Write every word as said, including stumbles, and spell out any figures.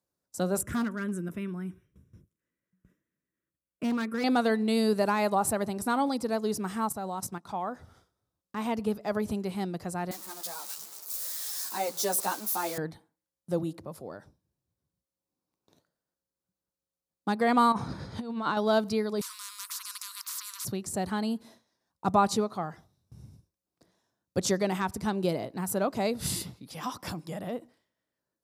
So this kind of runs in the family. And my grandmother knew that I had lost everything, because not only did I lose my house, I lost my car. I had to give everything to him because I didn't have a job. I had just gotten fired the week before. My grandma, whom I love dearly, whom I'm actually going to go get to see this week, said, honey, I bought you a car, but you're going to have to come get it. And I said, okay, yeah, I'll come get it.